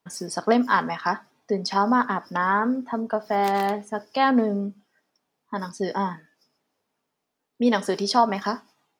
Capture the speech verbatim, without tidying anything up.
หนังสือสักเล่มอ่านไหมคะ? ตื่นเช้ามาอาบน้ำ ทำกาแฟสักแก้วหนึ่ง หาหนังสืออ่าน มีหนังสือที่ชอบไหมคะ?